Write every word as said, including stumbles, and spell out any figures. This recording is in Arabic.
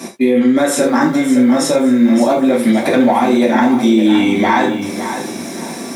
مثلا عندي مثلا مقابلة في مكان معين، عندي ميعاد